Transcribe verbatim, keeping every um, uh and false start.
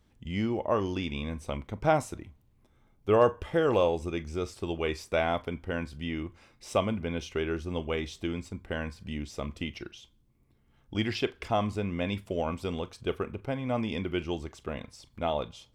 You are leading in some capacity. There are parallels that exist to the way staff and parents view some administrators and the way students and parents view some teachers. Leadership comes in many forms and looks different depending on the individual's experience, knowledge,